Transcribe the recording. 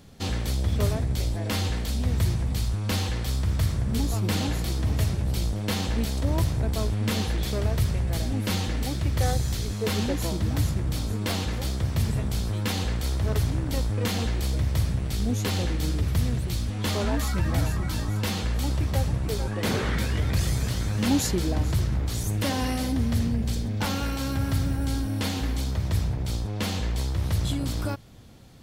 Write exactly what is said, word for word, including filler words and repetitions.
Solar Pekara. Music. Música. We talk about music. Solar Pekara. Música izateko. Jardín de música. Música de music. Solar Pekara. Música izateko. Música. Stand up. You got